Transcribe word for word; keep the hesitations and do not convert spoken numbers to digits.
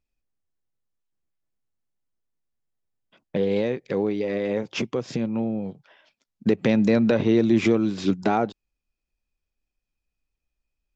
É, é, é tipo assim, no, dependendo da religiosidade